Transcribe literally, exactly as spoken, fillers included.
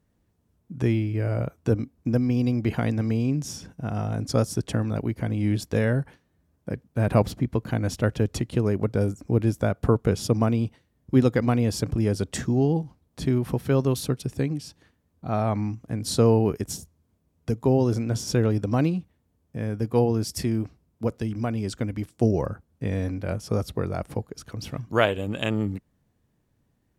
the uh, the the meaning behind the means, uh, and so that's the term that we kind of use there. That that helps people kind of start to articulate what does what is that purpose. So money, we look at money as simply as a tool to fulfill those sorts of things, um, and so it's the goal isn't necessarily the money. Uh, the goal is to what the money is going to be for, and uh, so that's where that focus comes from. Right, and and